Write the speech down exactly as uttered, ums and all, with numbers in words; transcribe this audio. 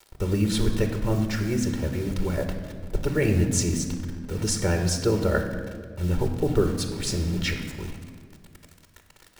The leaves were thick upon the trees and heavy with wet, but the rain had ceased, though the sky was still dark, and the hopeful birds were singing cheerfully.